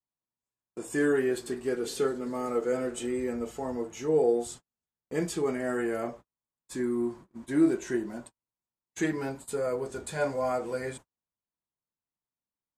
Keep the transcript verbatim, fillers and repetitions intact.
The theory is to get a certain amount of energy in the form of joules into an area to do the treatment. Treatment uh, with a ten watt laser